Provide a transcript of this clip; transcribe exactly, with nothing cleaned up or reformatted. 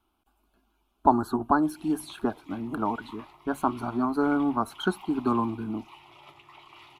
"Pomysł pański jest świetny, milordzie, ja sam zawiążę was wszystkich do Londynu."